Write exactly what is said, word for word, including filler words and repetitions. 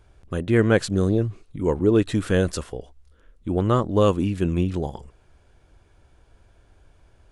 My dear Maximilian, you are really too fanciful. You will not love even me long.